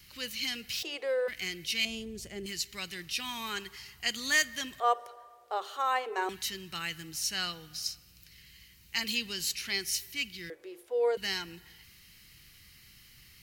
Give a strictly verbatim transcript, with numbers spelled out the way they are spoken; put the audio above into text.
With him Peter and James and his brother John, and led them up a high mountain by themselves. And he was transfigured before them,